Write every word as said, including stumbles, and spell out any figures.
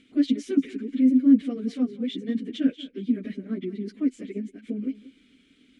The question is so difficult that he is inclined to follow his father's wishes and enter the church, though you know better than I do that he was quite set against that formerly.